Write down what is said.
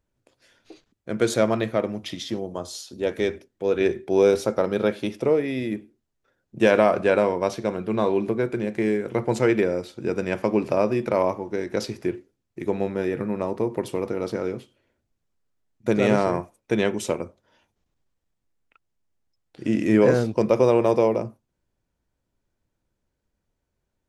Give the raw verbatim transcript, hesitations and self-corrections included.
Empecé a manejar muchísimo más, ya que podré- pude sacar mi registro y ya era, ya era básicamente un adulto que tenía que responsabilidades, ya tenía facultad y trabajo que, que asistir. Y como me dieron un auto, por suerte, gracias a Dios, Claro, sí. tenía, tenía que usar. ¿Y, y vos? Eh, ¿Contás con algún auto ahora?